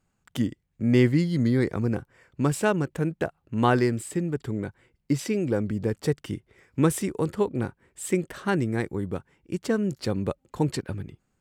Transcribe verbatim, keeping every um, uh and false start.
ꯀꯤ ꯅꯦꯚꯤꯒꯤ ꯃꯤꯑꯣꯏ ꯑꯃꯅ ꯃꯁꯥ ꯃꯊꯟꯇ ꯃꯥꯂꯦꯝ ꯁꯤꯟꯕ ꯊꯨꯡꯅ ꯏꯁꯤꯡ ꯂꯝꯕꯤꯗ ꯆꯠꯈꯤ꯫ ꯃꯁꯤ ꯑꯣꯟꯊꯣꯛꯅ ꯁꯤꯡꯊꯥꯅꯤꯡꯉꯥꯏ ꯑꯣꯏꯕ ꯏꯆꯝ ꯆꯝꯕ ꯈꯣꯡꯆꯠ ꯑꯃꯅꯤ!